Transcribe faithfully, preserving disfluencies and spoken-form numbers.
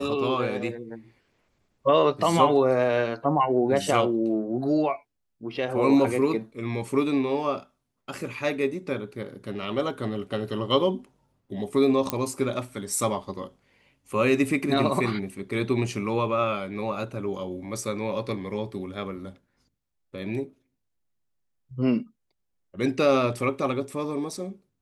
الخطايا دي. ال- اه طمع بالظبط. وطمع وجشع بالظبط. وجوع فهو وشهوة وحاجات المفروض كده. المفروض ان هو اخر حاجه دي تر- كان عاملها كان كانت الغضب. والمفروض ان هو خلاص كده قفل السبع خطايا. فهي دي فكره اه الفيلم، فكرته مش اللي هو بقى ان هو قتله او مثلا ان هو قتل مراته والهبل ده. فاهمني؟ مم. طب انت اتفرجت على جاد فاذر مثلا؟